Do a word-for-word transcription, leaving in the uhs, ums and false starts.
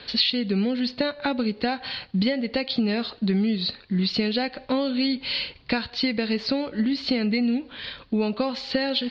chez de Montjustin à Brita, bien des taquineurs de Muse, Lucien Jacques, Henri Cartier-Beresson, Lucien Desnoux ou encore Serge